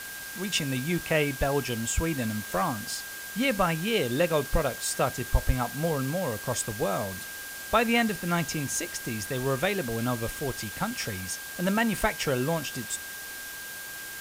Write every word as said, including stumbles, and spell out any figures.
reaching the U K, Belgium, Sweden and France. Year by year, Lego products started popping up more and more across the world. By the end of the nineteen sixties, they were available in over forty countries, and the manufacturer launched its